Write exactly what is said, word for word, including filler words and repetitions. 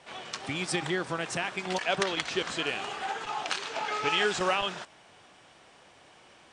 Feeds it here for an attacking. Eberle chips it in. Beniers around.